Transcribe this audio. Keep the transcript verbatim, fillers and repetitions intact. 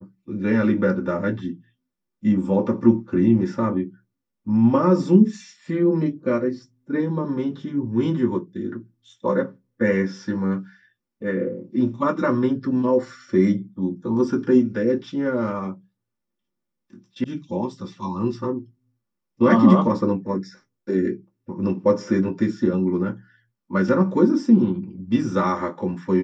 ganha a liberdade e volta pro crime, sabe? Mas um filme, cara, extremamente ruim de roteiro, história péssima, é, enquadramento mal feito. Pra você ter ideia, tinha, tinha de costas falando, sabe? Não é que de Aham. costa não pode ser, não pode ser, não ter esse ângulo, né? Mas era uma coisa assim, bizarra como foi